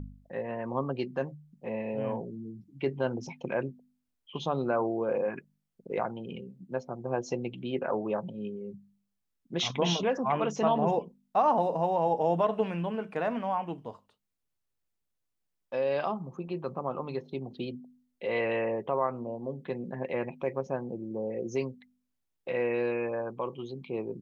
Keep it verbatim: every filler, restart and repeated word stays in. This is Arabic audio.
آه، مهمة جدا، آه، امم. جدا لصحة القلب، خصوصا لو آه، يعني ناس عندها سن كبير، أو يعني مش عندهم مش لازم كبار عن السن، هو طب مش هو اه هو هو هو, هو برضه من ضمن الكلام ان هو عنده الضغط. اه آه، مفيد جدا طبعا، الأوميجا ثلاثة مفيد. آه، طبعا ممكن آه، نحتاج مثلا الزنك، آه، برضو الزنك